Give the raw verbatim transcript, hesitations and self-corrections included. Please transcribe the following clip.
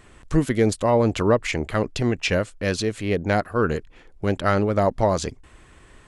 Proof against all interruption, Count Timochev, as if he had not heard it, went on without pausing.